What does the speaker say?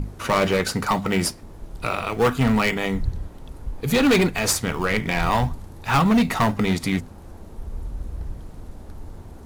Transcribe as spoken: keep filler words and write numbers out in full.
projects and companies uh, working in Lightning, if you had to make an estimate right now, how many companies do you